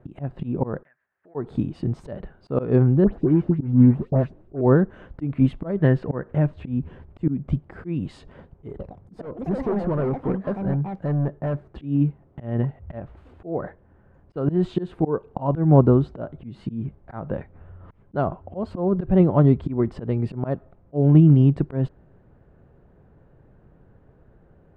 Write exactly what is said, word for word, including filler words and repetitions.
the F three or F four keys instead. So in this case, we use F four to increase brightness or F three to decrease it. So in this case, we want to look for F N and F three and F four. So this is just for other models that you see out there. Now, also, depending on your keyboard settings, you might only need to press